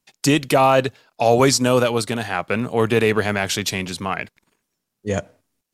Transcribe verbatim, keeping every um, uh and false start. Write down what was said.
Did God always know that was going to happen, or did Abraham actually change his mind? Yeah.